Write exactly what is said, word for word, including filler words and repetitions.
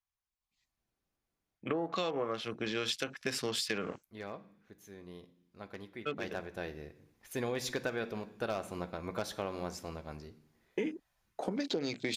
ローカーボな食事をしたくてそうしてるの？いや、普通に、なんか肉いっぱい食べたいで、普通に美味しく食べようと思ったら、そんな感じ、昔からもマジそんな感じ。え米と肉一